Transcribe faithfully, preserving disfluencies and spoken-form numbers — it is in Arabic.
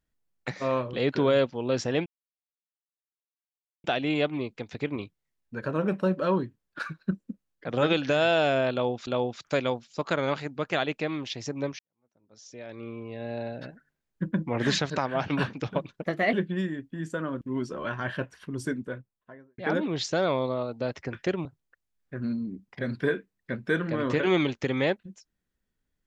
اه لقيته اوكي. واقف والله، سلمت عليه يا ابني كان فاكرني. ده كان راجل طيب قوي. الراجل ده لو لو لو فكر انا واخد باكر عليه كام مش هيسيبني امشي عامة. بس يعني آه، ما رضيتش افتح معاه الموضوع ده. انت تعالي في في سنه مدروس او اي حاجه، خدت فلوس انت حاجه زي يا كده؟ عم مش سنة والله، ده كان ترم. كان كان كان تر... كان ترم كان وخ... ترم من الترمات.